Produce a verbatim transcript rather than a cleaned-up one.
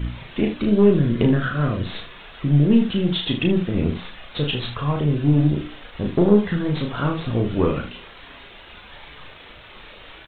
fifty women in a house whom we teach to do things such as carding wool and all kinds of household work.